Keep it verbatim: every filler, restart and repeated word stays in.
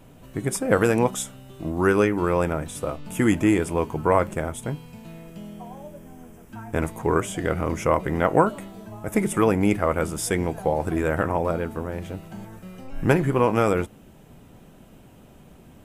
You can see everything looks really, really nice though. Q E D is local broadcasting. And of course, you got Home Shopping Network. I think it's really neat how it has the signal quality there and all that information. Many people don't know there's